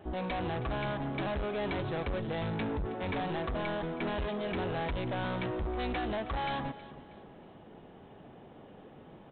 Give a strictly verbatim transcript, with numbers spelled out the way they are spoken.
Enganasa, narugene chokulem. Enganasa, naranyil malaikam. Enganasa.